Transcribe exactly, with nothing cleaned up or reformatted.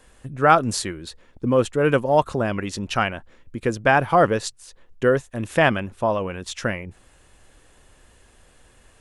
Drought ensues, the most dreaded of all calamities in China, because bad harvests, dearth, and famine follow in its train.